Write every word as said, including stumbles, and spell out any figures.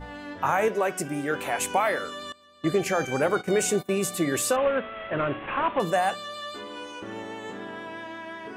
I'd like to be your cash buyer. You can charge whatever commission fees to your seller, and on top of that,